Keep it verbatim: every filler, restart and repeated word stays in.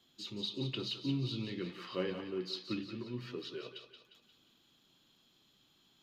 und des unsinnigen Freihandels blieben unversehrt.